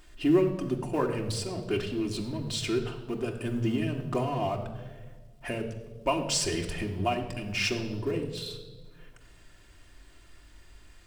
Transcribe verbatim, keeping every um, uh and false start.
He wrote to the court himself that he was a monster, but that in the end God had vouchsafed him light and shown grace.